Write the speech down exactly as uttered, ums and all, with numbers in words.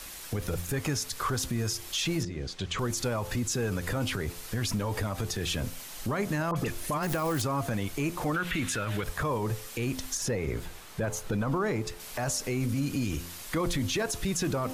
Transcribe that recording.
With the thickest, crispiest, cheesiest Detroit-style pizza in the country, there's no competition. Right now, get five dollars off any eight-corner pizza with code eight save. That's the number eight, S A V E. Go to jets pizza dot